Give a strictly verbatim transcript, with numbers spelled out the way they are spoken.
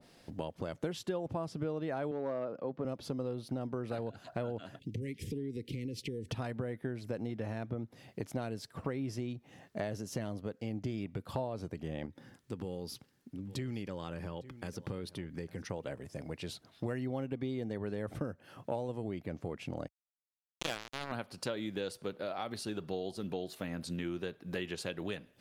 football playoff. There's still a possibility. I will uh, open up some of those numbers. I will I will break through the canister of tiebreakers that need to happen. It's not as crazy as it sounds, but indeed, because of the game, the Bulls do need a lot of help, as opposed to they controlled everything, which is where you wanted to be, and they were there for all of a week, unfortunately. Yeah, I don't have to tell you this, but uh, obviously the Bulls and Bulls fans knew that they just had to win.